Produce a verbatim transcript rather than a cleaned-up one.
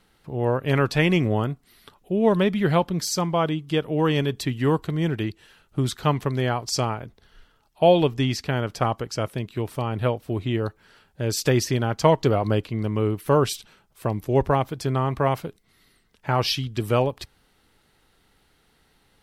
or entertaining one, or maybe you're helping somebody get oriented to your community who's come from the outside. All of these kind of topics I think you'll find helpful here as Stacy and I talked about making the move first from for-profit to nonprofit, how she developed